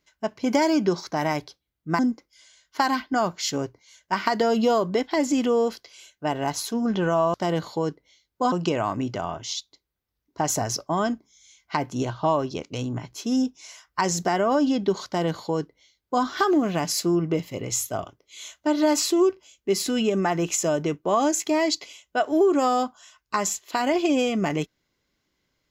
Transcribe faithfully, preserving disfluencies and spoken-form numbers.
و پدر دخترک مند فرحناک شد و هدایا بپذیرفت و رسول را در خود با گرامی داشت. پس از آن هدیه های قیمتی از برای دختر خود با همون رسول بفرستاد و رسول به سوی ملک زاده بازگشت و او را از فرح ملک